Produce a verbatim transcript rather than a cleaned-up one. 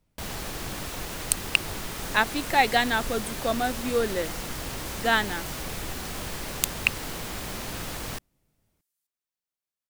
Afi kae Ghana ƒe dukɔmeviwo le? Ghana.